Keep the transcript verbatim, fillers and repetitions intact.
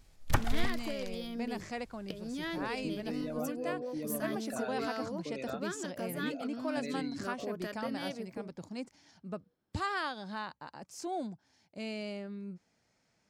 בין החלק האוניברסיטאי, בין הפקולטה, זה מה שקורה אחר כך בשטח בישראל. אני כל הזמן חשה, בעיקר מאז שאני כאן בתוכנית, בפער העצום